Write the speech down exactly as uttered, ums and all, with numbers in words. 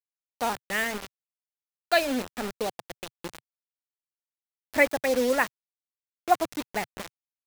ก่อนหน้านี้ก็ยังเห็นทำตัวปกติใครจะไปรู้ล่ะว่าเขาคิดแบบไหน